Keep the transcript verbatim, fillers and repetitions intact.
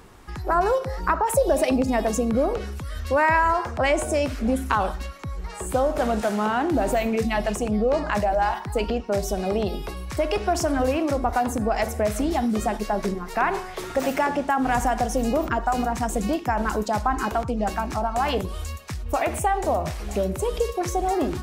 Lalu, apa sih bahasa Inggrisnya tersinggung? Well, let's check this out. So, teman-teman, bahasa Inggrisnya tersinggung adalah take it personally. Take it personally merupakan sebuah ekspresi yang bisa kita gunakan ketika kita merasa tersinggung atau merasa sedih karena ucapan atau tindakan orang lain. For example, don't take it personally.